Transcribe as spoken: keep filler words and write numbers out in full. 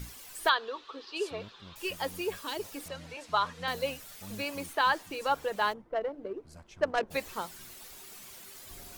ਸਾਨੂੰ ਖੁਸ਼ੀ ਹੈ ਕਿ ਅਸੀਂ ਹਰ ਕਿਸਮ ਦੇ ਵਾਹਨਾਂ ਲਈ ਬੇਮਿਸਾਲ ਸੇਵਾ ਪ੍ਰਦਾਨ ਕਰਨ ਲਈ ਸਮਰਪਿਤ ਹਾਂ।